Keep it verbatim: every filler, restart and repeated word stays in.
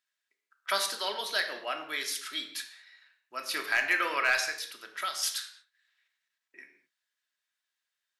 Trust is almost like a one-way street. Once you've handed over assets to the trust,